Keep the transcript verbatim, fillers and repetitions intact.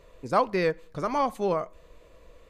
is out there, because I'm all for